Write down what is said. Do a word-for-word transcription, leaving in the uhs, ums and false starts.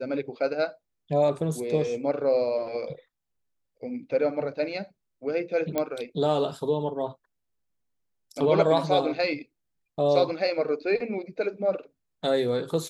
الزمالك وخدها، اه ألفين وستاشر. ومره تقريبا مره تانية، وهي ثالث مره هي. لا لا خدوها مره واحده، انا خدوها بقول لك مره هم صعدوا واحده. نهائي صعدوا اه نهائي مرتين ودي ثالث مره. ايوه أيوة. خسروا